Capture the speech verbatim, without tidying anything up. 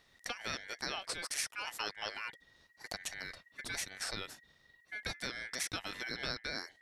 Gavin largely disqualified my lad, he continued, addressing Sullivan, and bid them discover who it may be.